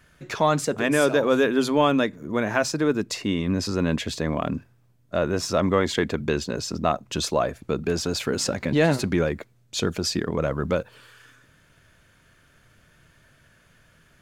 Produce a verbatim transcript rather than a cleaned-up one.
concept I know itself. that well, there's one, like, when it has to do with a team, this is an interesting one. Uh, this is, I'm going straight to business. It's not just life, but business for a second, yeah. just to be like surfacey or whatever. But